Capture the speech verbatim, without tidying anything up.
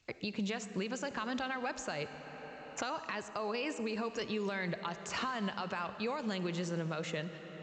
you can just leave us a comment on our website. So, as always, we hope that you learned a ton about your languages and emotion.